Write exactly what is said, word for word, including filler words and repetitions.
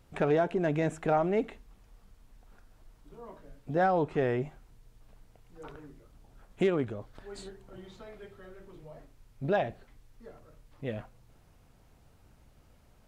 Karyakin against Kramnik? They're okay. They're okay. Yeah, there we go. Here we go. Wait, are you saying that Kramnik was white? Black. Yeah, right. Yeah.